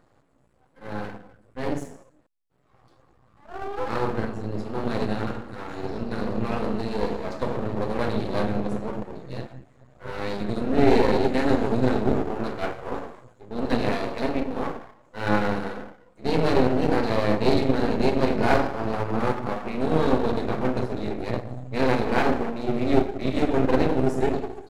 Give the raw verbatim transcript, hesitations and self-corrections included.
Friends ஆ friends நீங்கள் சொன்ன மாதிரி தான் இது வந்து நான் ரொம்ப நாள் வந்து கஷ்டப்படுறதோட நீங்கள் எல்லாரும் ரொம்ப சப்போர்ட் பண்ணுவீங்க. இது வந்து என்னென்ன வந்து நாங்கள் ஊர் போகணும்னு காட்டுறோம். இப்போ வந்து நாங்கள் கிளம்பிட்டோம். இதே மாதிரி வந்து நாங்கள் டெய்லி இதே மாதிரி பிளாக் பண்ணலாமா அப்படின்னு கொஞ்சம் கமெண்ட்டை சொல்லியிருக்கேன். ஏன்னா நாங்கள் பிளாக் பண்ணி வீடியோ வீடியோ பண்ணுறதே புதுசு.